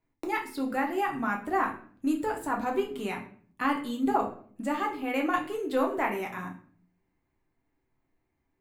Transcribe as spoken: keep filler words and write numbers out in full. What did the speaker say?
ᱤᱧᱟᱹᱜ ᱥᱩᱜᱟᱨ ᱨᱮᱭᱟᱜ ᱢᱟᱛᱨᱟ ᱱᱤᱛᱚᱜ ᱥᱟᱵᱷᱟᱵᱤᱠ ᱜᱮᱭᱟ ᱟᱨ ᱤᱧ ᱫᱚ ᱡᱟᱦᱟᱱ ᱦᱮᱲᱮᱢᱟᱜ ᱜᱤᱧ ᱡᱚᱢ ᱫᱟᱲᱮᱭᱟᱜᱼᱟ ᱾